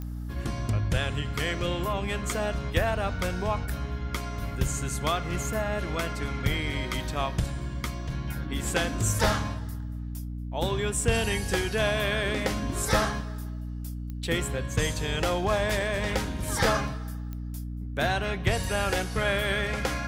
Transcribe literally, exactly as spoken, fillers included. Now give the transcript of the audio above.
But then he came along and said, "Get up and walk." This is what he said when to me he talked. He said, "Stop all your sinning today. Stop, chase that Satan away. Stop, better get down and pray.